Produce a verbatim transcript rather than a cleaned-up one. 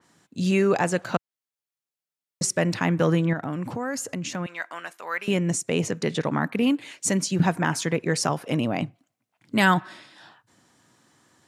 you as a coach spend time building your own course and showing your own authority in the space of digital marketing, since you have mastered it yourself anyway. Now,